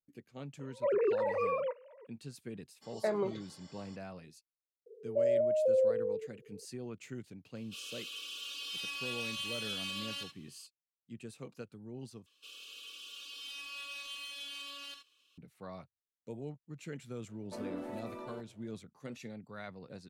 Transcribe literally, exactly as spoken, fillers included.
the contours of the plot ahead, anticipate its false clues and blind alleys, the way in which this writer will try to conceal the truth in plain sight, like a purloined letter on the mantelpiece. You just hope that the rules of to fraud. But we'll return to those rules later. For now, the car's wheels are crunching on gravel as it